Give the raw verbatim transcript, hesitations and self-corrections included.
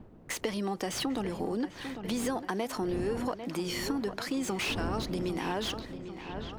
Expérimentation dans le Rhône visant à mettre en œuvre des fins de prise en charge des ménages